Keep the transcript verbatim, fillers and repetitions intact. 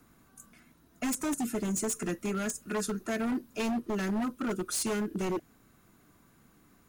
Estas diferencias creativas resultaron en la no producción del